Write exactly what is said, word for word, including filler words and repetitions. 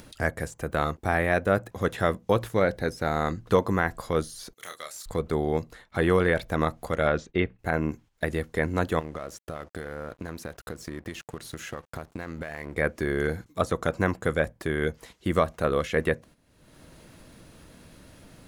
elkezdted a pályádat, hogyha ott volt ez a dogmákhoz ragaszkodó, ha jól értem, akkor az éppen egyébként nagyon gazdag nemzetközi diskurzusokat nem beengedő, azokat nem követő hivatalos egyet